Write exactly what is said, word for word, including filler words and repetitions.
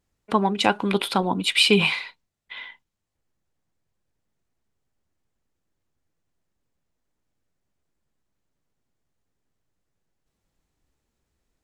Yapamam, hiç aklımda tutamam hiçbir şeyi.